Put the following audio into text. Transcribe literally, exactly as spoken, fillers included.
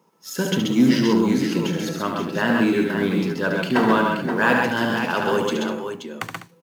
Such unusual music interest prompted bandleader Green to dub Kirawan Ragtime Cowboy Joe.